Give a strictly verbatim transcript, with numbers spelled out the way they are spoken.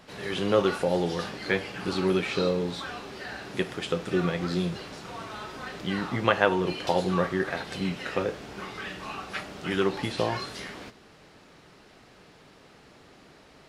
There's another follower, okay? This is where the shells get pushed up through the magazine. You, you might have a little problem right here after you cut your little piece off.